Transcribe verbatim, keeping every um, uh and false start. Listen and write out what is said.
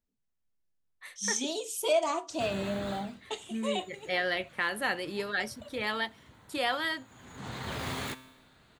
Gente, será que é ela? Amiga, ela é casada e eu acho que ela, que ela